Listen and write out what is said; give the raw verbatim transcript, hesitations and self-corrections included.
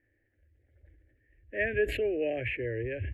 And it's a wash area.